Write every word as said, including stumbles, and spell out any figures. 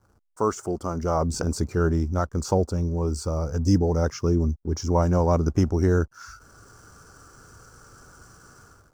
first full-time jobs and security, not consulting, was uh, at Diebold actually, when, which is why I know a lot of the people here.